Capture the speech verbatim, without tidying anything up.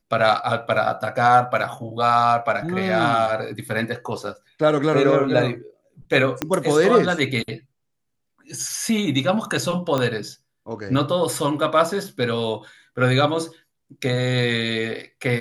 para, para atacar, para jugar, para crear mm. diferentes cosas. Claro, claro, pero claro. La, claro. Pero esto habla de que, sí, digamos que son poderes. Okay. No todos son capaces, pero, pero digamos que, que